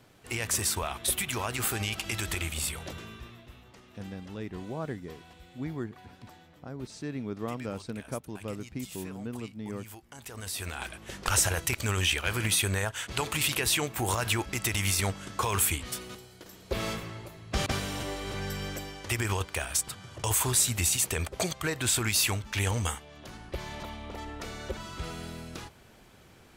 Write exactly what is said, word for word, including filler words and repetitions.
et accessoires, studio radiophonique et de télévision. And then later Watergate. We were I was sitting with Ramdas and a couple of other people in the middle of New York. Au niveau international, grâce à la technologie révolutionnaire d'amplification pour radio et télévision Colfit. D B Broadcast offre aussi des systèmes complets de solutions clés en main.